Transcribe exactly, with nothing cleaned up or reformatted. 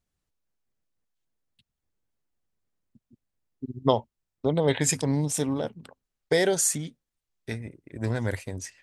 No, de una emergencia con un celular, no. Pero sí eh, de una emergencia.